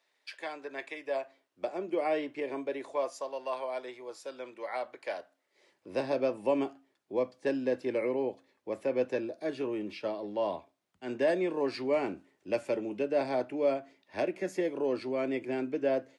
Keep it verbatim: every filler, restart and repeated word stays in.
شکاندنەکەیدا بە ئەم دوعای پێغەمبەری خوا صلی الله عليه وسلم دوعا بکات: ذهب الظمأ وابتلت العروق وثبت الأجر إن شاء الله. ئەندانی ڕۆژوان لە فەرموودەدا هاتووە هەر کەسێک ڕۆژوانێک نان بدات